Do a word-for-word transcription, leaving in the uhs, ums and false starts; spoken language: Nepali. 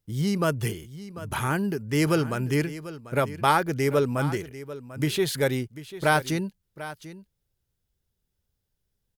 यीमध्ये भान्ड देवल मन्दिर र बाग देवल मन्दिर विशेष गरी प्राचीन प्राचीन